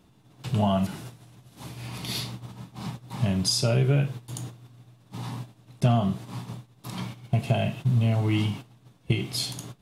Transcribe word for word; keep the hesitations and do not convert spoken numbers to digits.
one. And save it. Done. Okay, now we hit